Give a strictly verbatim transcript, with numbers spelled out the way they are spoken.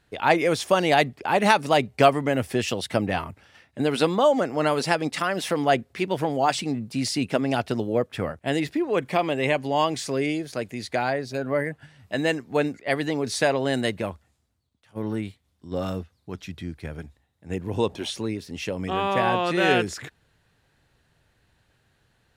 I, it was funny. I'd, I'd have like government officials come down. And there was a moment when I was having times from like people from Washington, D C coming out to the Warped Tour. And these people would come and they have long sleeves like these guys that were. And then when everything would settle in, they'd go, totally love what you do, Kevin. And they'd roll up their sleeves and show me their oh, tattoos. That's...